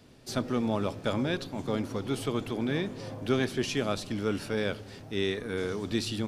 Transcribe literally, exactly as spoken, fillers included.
Simplement leur permettre, encore une fois, de se retourner, de réfléchir à ce qu'ils veulent faire et euh, aux décisions